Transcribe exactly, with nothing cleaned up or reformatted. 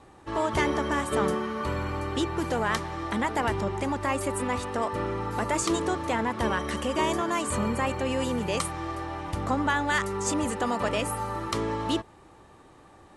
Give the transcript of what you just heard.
インポータントパーソン ブイアイピー とは、あなたはとっても大切な人、私にとってあなたはかけがえのない存在という意味です。こんばんは、清水智子です。